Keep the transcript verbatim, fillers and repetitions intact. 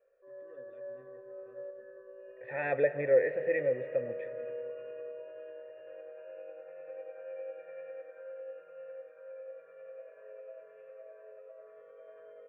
Ah, Black Mirror, esa serie me gusta mucho.